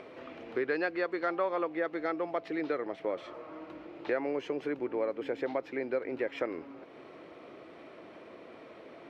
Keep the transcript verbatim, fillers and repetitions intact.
Bedanya Kia Picanto, kalau Kia Picanto empat silinder mas bos. Dia mengusung seribu dua ratus cc empat silinder injection.